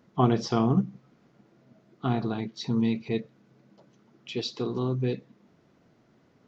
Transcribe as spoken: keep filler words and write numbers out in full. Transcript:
on its own. I'd like to make it just a little bit